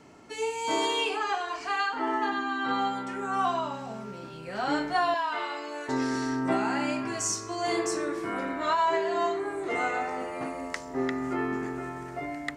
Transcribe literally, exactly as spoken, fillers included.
Be a hound, draw me about like a splinter from my own life.